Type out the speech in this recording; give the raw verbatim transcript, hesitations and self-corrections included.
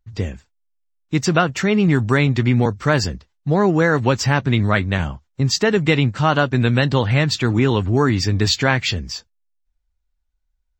Div. It's about training your brain to be more present, more aware of what's happening right now, instead of getting caught up in the mental hamster wheel of worries and distractions.